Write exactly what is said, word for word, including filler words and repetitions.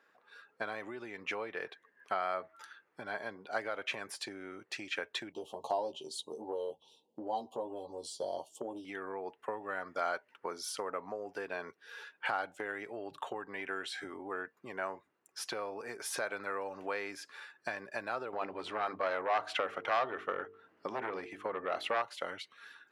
and I really enjoyed it. Uh, and I and I got a chance to teach at two different colleges, where one program was a forty-year-old program that was sort of molded and had very old coordinators who were, you know, still set in their own ways. And another one was run by a rock star photographer. Literally, he photographs rock stars.